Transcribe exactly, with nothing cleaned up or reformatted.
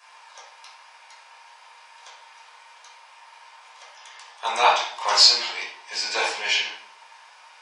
And that, quite simply, is the definition